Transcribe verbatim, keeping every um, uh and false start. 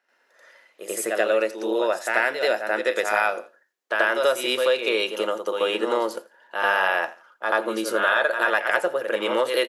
Ese calor estuvo bastante, bastante pesado. Tanto así fue que, que nos tocó irnos a, a acondicionar a la casa, pues prendimos